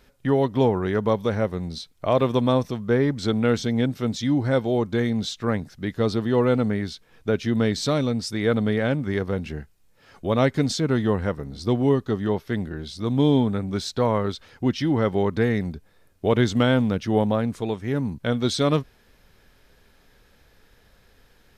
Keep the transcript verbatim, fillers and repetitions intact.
your glory above the heavens. Out of the mouth of babes and nursing infants you have ordained strength because of your enemies, that you may silence the enemy and the avenger. When I consider your heavens, the work of your fingers, the moon and the stars, which you have ordained, what is man that you are mindful of him, and the son of